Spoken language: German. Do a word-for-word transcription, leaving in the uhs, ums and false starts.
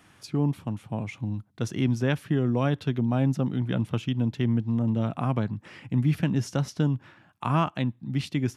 von Forschung, dass eben sehr viele Leute gemeinsam irgendwie an verschiedenen Themen miteinander arbeiten. Inwiefern ist das denn A, ein wichtiges